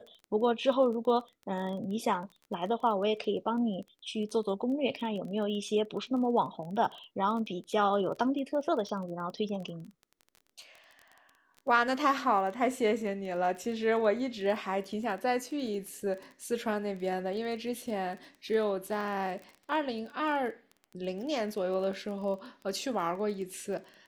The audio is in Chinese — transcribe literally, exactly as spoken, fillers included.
不过之后如果嗯、呃、你想来的话，我也可以帮你去做做攻略，看有没有一些不是那么网红的，然后比较有当地特色的巷子，然后推荐给你。哇，那太好了，太谢谢你了。其实我一直还挺想再去一次四川那边的，因为之前只有在二零二零年左右的时候，我去玩过一次。